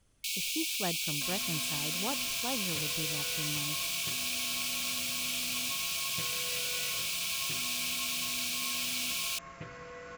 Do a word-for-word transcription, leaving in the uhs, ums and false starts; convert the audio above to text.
If she fled from Brekonside, what pleasure would be left in life?